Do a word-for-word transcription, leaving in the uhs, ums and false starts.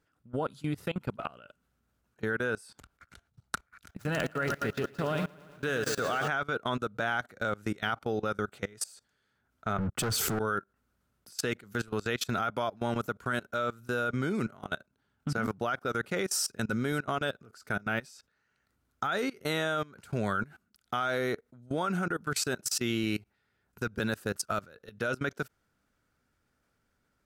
what you think about it. Here it is. Isn't it a great fidget toy? It is. So I have it on the back of the Apple leather case. Um, just for sake of visualization, I bought one with a print of the moon on it. So mm-hmm. I have a black leather case and the moon on it. Looks kind of nice. I am torn. I one hundred percent see the benefits of it. It does make the